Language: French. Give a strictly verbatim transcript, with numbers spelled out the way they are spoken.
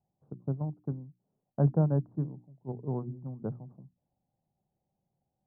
se présente comme une alternative au concours Eurovision de la chanson.